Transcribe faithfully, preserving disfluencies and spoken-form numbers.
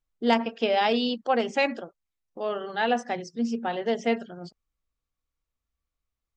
la que queda ahí por el centro, por una de las calles principales del centro, no sé.